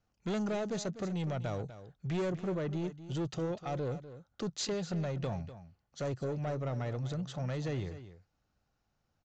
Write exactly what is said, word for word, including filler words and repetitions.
लोंग्रा बेसादफोरनि मादाव बियरफोर बायदि जुथ' आरो तुत्से होननाय दं, जायखौ माइब्रा माइरंजों संनाय जायो।